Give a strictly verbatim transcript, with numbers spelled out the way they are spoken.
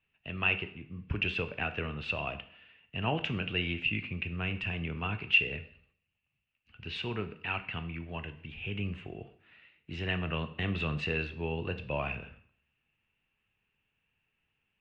and make it, put yourself out there on the side. And ultimately, if you can, can maintain your market share, the sort of outcome you want to be heading for is that Amazon says, well, let's buy her.